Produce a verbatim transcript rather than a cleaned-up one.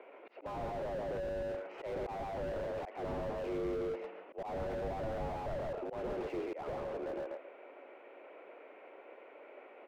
Smile out there, say out there, technology, water, water out, one, two gallons a minute.